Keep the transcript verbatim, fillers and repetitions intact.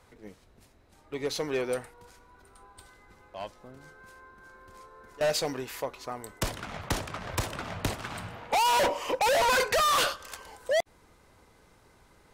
Look at somebody over there. Soft plane? Yeah, somebody fucking saw me. Oh! Oh my god!